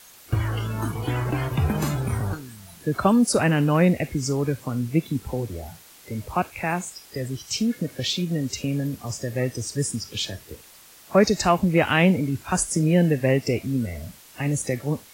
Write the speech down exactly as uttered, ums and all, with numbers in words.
Willkommen zu einer neuen Episode von Wikipedia, dem Podcast, der sich tief mit verschiedenen Themen aus der Welt des Wissens beschäftigt. Heute tauchen wir ein in die faszinierende Welt der E-Mail, eines der Grund-